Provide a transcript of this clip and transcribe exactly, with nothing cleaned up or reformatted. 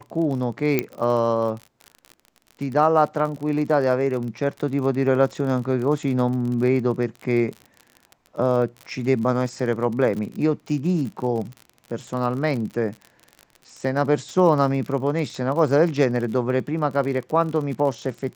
qualcuno che uh, ti dà la tranquillità di avere un certo tipo di relazione anche così, non vedo perché uh, ci debbano essere problemi. Io ti dico personalmente, se una persona mi proponesse una cosa del genere, dovrei prima capire quanto mi possa effettivamente